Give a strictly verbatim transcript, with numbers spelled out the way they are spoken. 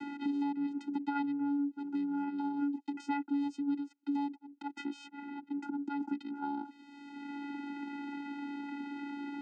exactly as you would have made Patricia into a banqueting hall.